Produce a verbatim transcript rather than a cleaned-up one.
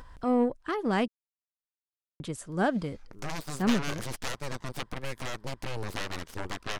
Oh, I liked it. I just loved it. Some of it.